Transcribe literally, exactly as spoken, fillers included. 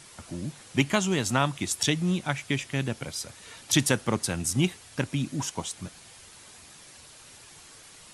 vykazuje známky střední až těžké deprese. třicet procent z nich trpí úzkostmi.